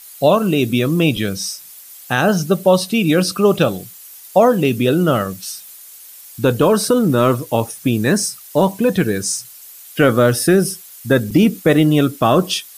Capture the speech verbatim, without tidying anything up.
or labium majus, as the posterior scrotal or labial nerves. The dorsal nerve of penis or clitoris traverses the deep perineal pouch